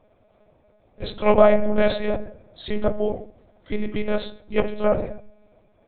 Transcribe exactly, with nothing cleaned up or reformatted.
Es troba a Indonèsia, Singapur, Filipines i Austràlia.